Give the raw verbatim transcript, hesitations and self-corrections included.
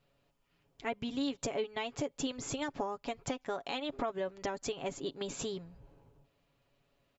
I believe that a united Team Singapore can tackle any problem daunting as it may seem